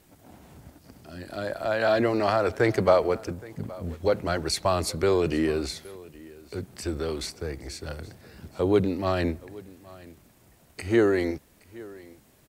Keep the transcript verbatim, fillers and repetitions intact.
I, I, I don't know how to think about what the what my responsibility is to those things. Uh, I wouldn't mind hearing